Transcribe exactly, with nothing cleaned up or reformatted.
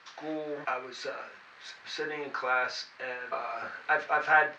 school, I was uh, sitting in class, and uh, I've, I've had